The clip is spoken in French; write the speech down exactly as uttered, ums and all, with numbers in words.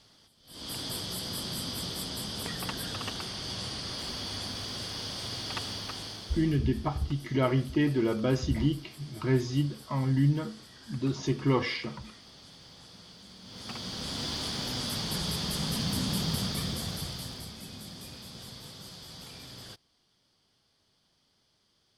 Une des particularités de la basilique réside en l'une de ses cloches.